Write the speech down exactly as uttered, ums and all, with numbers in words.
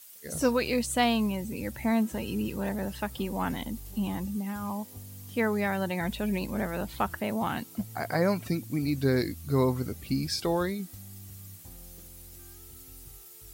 So what you're saying is that your parents let you eat whatever the fuck you wanted, and now here we are letting our children eat whatever the fuck they want. I, I don't think we need to go over the pee story.